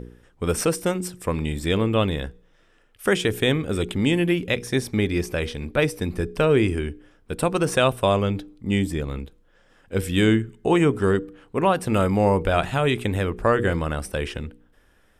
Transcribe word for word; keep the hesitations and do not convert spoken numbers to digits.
with assistance from New Zealand On Air. Fresh F M is a community access media station based in Te Tauihu, the top of the South Island, New Zealand. If you or your group would like to know more about how you can have a program on our station,